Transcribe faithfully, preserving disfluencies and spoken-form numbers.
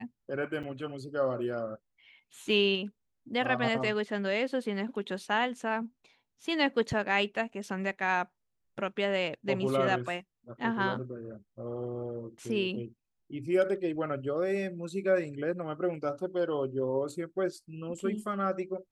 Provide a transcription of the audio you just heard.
Eres de mucha música variada. Sí, de repente estoy Ah, escuchando eso, si no escucho salsa, si no escucho gaitas, que son de acá, propias de, de mi ciudad, populares, pues. las Ajá, populares de allá. Ok, sí. ok. Y fíjate que, bueno, yo de música de inglés no me preguntaste, pero yo sí, pues, no soy fanático.